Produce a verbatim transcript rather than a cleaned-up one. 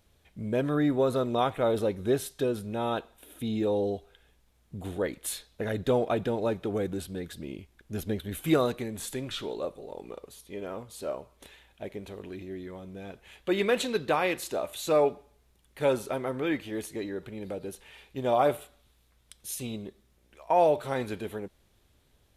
memory was unlocked. I was like, this does not feel great. Like, I don't, I don't like the way this makes me, this makes me feel like an instinctual level almost, you know? So I can totally hear you on that. But you mentioned the diet stuff. So, cause I'm, I'm really curious to get your opinion about this. You know, I've seen all kinds of different